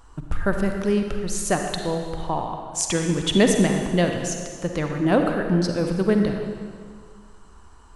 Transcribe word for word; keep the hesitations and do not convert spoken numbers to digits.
A perfectly perceptible pause, during which Miss Mapp noticed that there were no curtains over the window.